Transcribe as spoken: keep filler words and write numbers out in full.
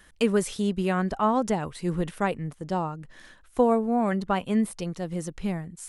It was he beyond all doubt who had frightened the dog, forewarned by instinct of his appearance.